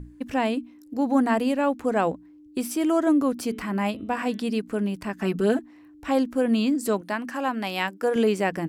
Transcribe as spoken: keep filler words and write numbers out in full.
निफ्राय गुबुनारि रावफोराव इसेल' रोंगौथि थानाय बाहायगिरिफोरनि थाखायबो फाइलफोरनि ज'गदान खालामनाया गोरलै जागोन।